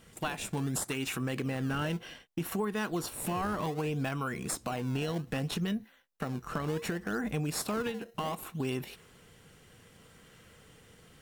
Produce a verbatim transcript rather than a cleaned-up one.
Flash Woman stage from Mega Man nine. Before that was Far Away Memories by Neil Benjamin from Chrono Trigger, and we started off with